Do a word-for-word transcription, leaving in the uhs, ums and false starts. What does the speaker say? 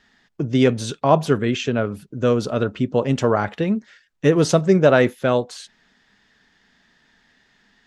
the obs- observation of those other people interacting, it was something that I felt